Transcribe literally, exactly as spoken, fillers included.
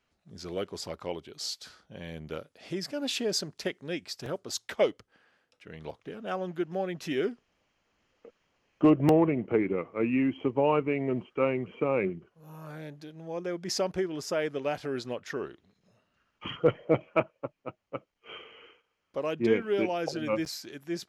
He's a local psychologist, and uh, he's going to share some techniques to help us cope during lockdown. Alan, good morning to you. Good morning, Peter. Are you surviving and staying sane? And, well, there would be some people who say the latter is not true. But I do yes, realise that at this, at this